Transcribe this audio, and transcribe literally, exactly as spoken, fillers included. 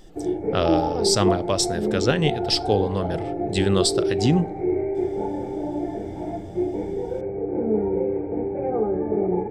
Самое опасное в Казани — это школа номер девяносто один.